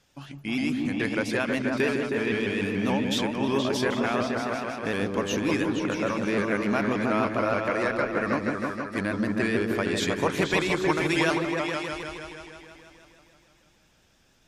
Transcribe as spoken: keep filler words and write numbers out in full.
Y desgraciadamente eh, no se pudo hacer nada eh, por su vida. Trataron de reanimarlo de una parada cardíaca, pero no, finalmente falleció. Jorge Pérez, buenos días.